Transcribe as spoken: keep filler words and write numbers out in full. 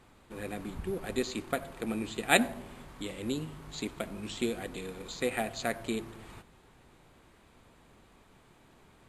Nabi itu ada sifat kemanusiaan, yakni sifat manusia ada sehat, sakit,